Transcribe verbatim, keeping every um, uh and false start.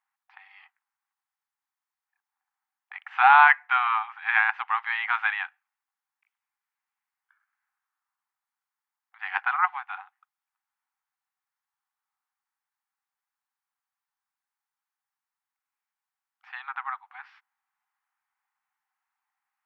Sí. Exacto. Eh, su propio hijo sería. ¿Llegaste a la respuesta? Sí, no te preocupes.